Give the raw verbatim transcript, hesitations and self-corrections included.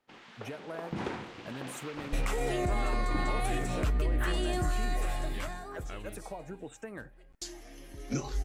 jet lag, and then swimming. And then also you've got a belly full of mac and cheese. That's, that's a quadruple stinger. No.